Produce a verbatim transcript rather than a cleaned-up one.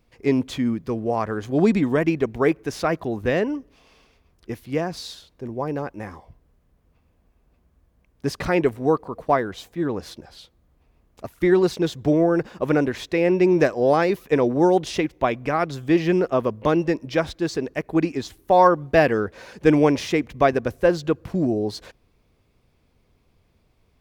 into the waters. Will we be ready to break the cycle then? If yes, then why not now? This kind of work requires fearlessness. A fearlessness born of an understanding that life in a world shaped by God's vision of abundant justice and equity is far better than one shaped by the Bethesda pools